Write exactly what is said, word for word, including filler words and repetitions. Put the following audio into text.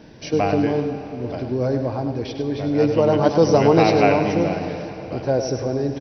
شد که ما گفتگوهایی با هم داشته باشیم. یک بارم حتی زمانش اعلام شد، متاسفانه این